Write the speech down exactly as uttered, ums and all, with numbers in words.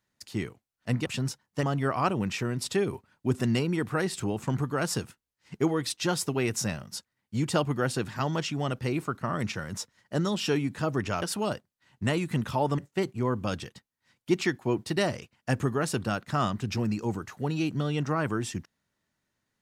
Q. And get options then on your auto insurance too with the Name Your Price tool from Progressive. It works just the way it sounds. You tell Progressive how much you want to pay for car insurance, and they'll show you coverage options. Guess what? Now you can call them fit your budget. Get your quote today at Progressive dot com to join the over twenty-eight million drivers who...